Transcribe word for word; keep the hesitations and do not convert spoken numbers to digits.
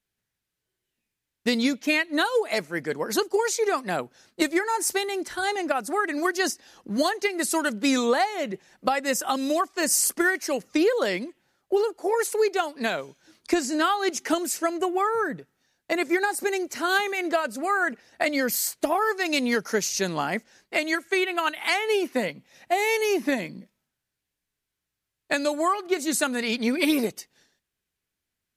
then you can't know every good word. So of course you don't know. If you're not spending time in God's Word and we're just wanting to sort of be led by this amorphous spiritual feeling, well, of course we don't know, because knowledge comes from the Word. And if you're not spending time in God's Word and you're starving in your Christian life and you're feeding on anything, anything, and the world gives you something to eat and you eat it,